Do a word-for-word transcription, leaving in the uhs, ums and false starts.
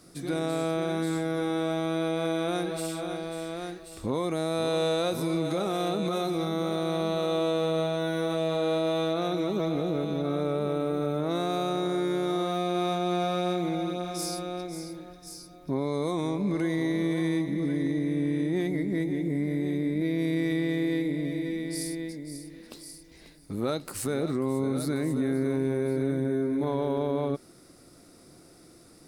پر از غم وقف روزه ما